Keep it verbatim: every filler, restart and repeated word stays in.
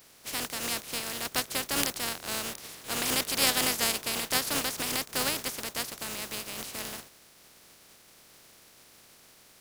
شان کامیاب شئ والله پاک چېرته هم د چا محنت چې دی هغه نه ضایع کوي نو تاسو هم بس محنت کوئ داسې به تاسو کامیابېږئ انشاءالله